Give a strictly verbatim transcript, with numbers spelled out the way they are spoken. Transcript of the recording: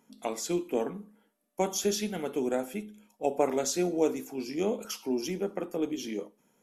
Al seu torn, pot ser cinematogràfic o per la seua difusió exclusiva per televisió.